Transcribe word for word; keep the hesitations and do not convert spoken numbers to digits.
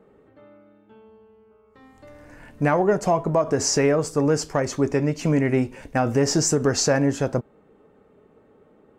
Now we're going to talk about the sales to list price within the community. Now this is the percentage that the